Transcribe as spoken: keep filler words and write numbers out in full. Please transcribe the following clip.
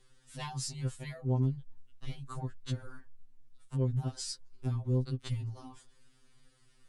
Fallacy of fair woman, pay court to her, for thus thou wilt obtain love.